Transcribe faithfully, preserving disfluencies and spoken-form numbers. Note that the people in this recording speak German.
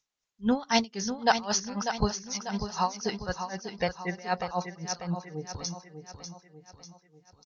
Nur eine gesunde Ausgangsposition zu Hause überzeugt Wettbewerber auf unserem Globus.